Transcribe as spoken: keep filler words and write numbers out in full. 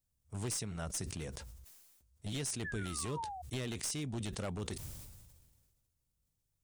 восемнадцать лет. Если повезет, и Алексей будет работать